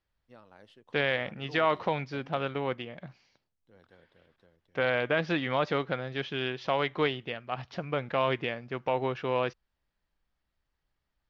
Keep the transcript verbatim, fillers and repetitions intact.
样来是控制它对，的你就要落点。控制它的落点。对对对对对对，但是羽毛球可能就是稍微贵一点吧，成本高一点，就包括说